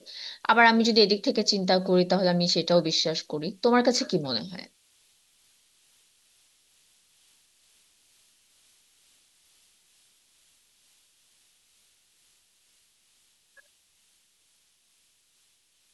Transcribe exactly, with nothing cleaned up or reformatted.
আবার আমি যদি এদিক থেকে চিন্তা করি তাহলে আমি সেটাও বিশ্বাস করি। তোমার কাছে কি মনে হয়?